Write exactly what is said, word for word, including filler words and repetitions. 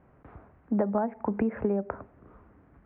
добавь купи хлеб